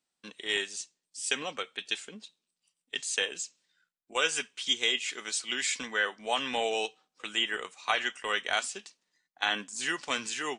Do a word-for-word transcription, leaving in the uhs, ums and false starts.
is similar but a bit different. It says, what is the pH of a solution where one mole per liter of hydrochloric acid and zero point zero